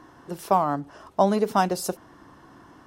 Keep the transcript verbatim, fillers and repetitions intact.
the farm, only to find a